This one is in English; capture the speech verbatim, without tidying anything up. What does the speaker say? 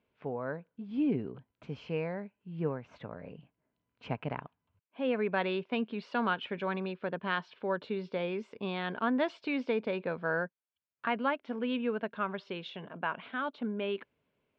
for you to share your story. Check it out. Hey everybody, thank you so much for joining me for the past four Tuesdays. And on this Tuesday Takeover, I'd like to leave you with a conversation about how to make